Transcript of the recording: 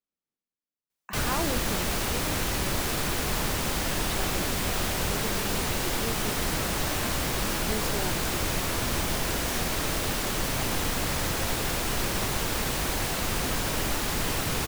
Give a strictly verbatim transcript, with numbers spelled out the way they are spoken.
How we can